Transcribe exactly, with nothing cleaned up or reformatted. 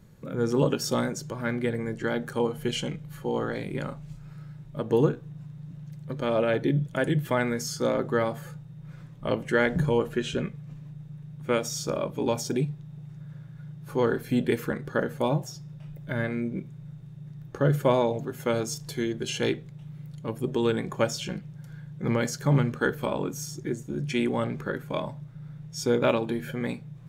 There's a lot of science behind getting the drag coefficient for a uh, a bullet, but I did I did find this uh, graph of drag coefficient versus uh, velocity for a few different profiles, and profile refers to the shape of the bullet in question. And the most common profile is is the G one profile, so that'll do for me.